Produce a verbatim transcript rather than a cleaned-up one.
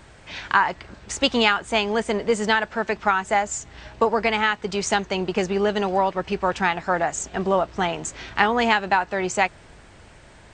uh, speaking out, saying, listen, this is not a perfect process, but we're going to have to do something because we live in a world where people are trying to hurt us and blow up planes. I only have about thirty seconds.